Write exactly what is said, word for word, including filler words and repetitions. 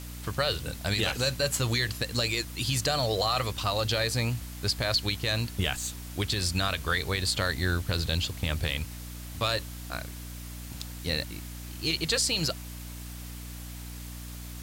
for president. I mean, yes. that, that's the weird thing. Like, it, he's done a lot of apologizing this past weekend. Yes. Which is not a great way to start your presidential campaign. But, uh, yeah, it, it just seems